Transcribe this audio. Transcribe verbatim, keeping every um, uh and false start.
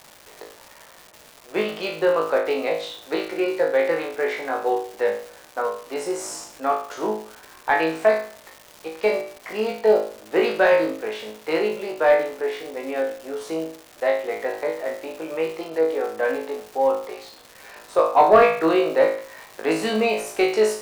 will give them a cutting edge, will create a better impression about them. Now this is not true, and in fact it can create a very bad impression, terribly bad impression when you are using that letterhead, and people may think that you have done it in poor taste. So avoid doing that. Resume sketches